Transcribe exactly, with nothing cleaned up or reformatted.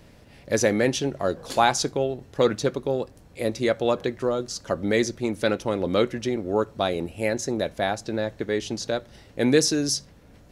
As I mentioned, our classical, prototypical anti-epileptic drugs, carbamazepine, phenytoin, lamotrigine, work by enhancing that fast inactivation step. And this is